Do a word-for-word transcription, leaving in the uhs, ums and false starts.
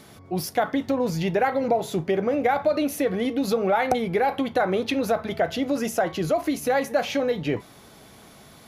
Os capítulos de Dragon Ball Super mangá podem ser lidos online e gratuitamente nos aplicativos e sites oficiais da Shonen Jump.